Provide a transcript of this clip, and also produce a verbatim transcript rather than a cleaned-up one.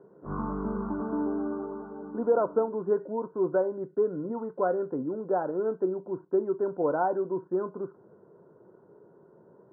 Liberação dos recursos da M P mil e quarenta e um garantem o custeio temporário dos centros